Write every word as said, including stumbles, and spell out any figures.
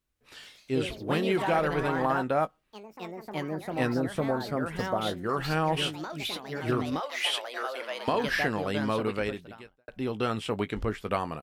is when, when you've got, got everything lined up, and then someone, and then someone, and then someone comes to buy your house, you're emotionally motivated, emotionally motivated to get that deal done so we can push the domino.